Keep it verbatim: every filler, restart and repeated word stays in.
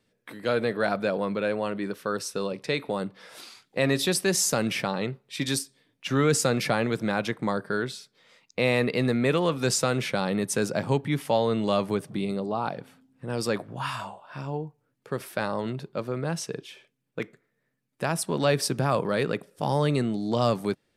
gonna grab that one, but I didn't want to be the first to like take one. And it's just this sunshine. She just drew a sunshine with magic markers. And in the middle of the sunshine, it says, I hope you fall in love with being alive. And I was like, wow, how profound of a message. Like, that's what life's about, right? Like falling in love with